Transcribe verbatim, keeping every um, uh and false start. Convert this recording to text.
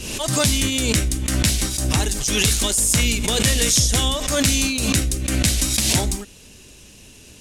کنی هر جوری خواستی با دلش تا کنی